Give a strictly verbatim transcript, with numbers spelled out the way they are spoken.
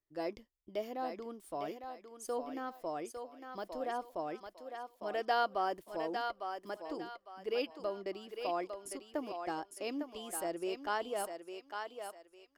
Garh, Dehradun fault, ಸೋಹ್ನಾ fault, Mathura fault, Moradabad ಫೌರ್ಟ್ ಮತ್ತು great boundary fault ಸುತ್ತಮುತ್ತ ಎಂಟಿ survey ಕಾರ್ಯ